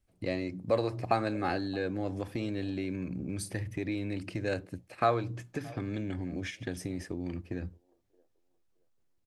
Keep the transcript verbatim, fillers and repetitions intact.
يعني برضو تتعامل مع الموظفين اللي مستهترين الكذا، تحاول تفهم منهم وش جالسين يسوون وكذا.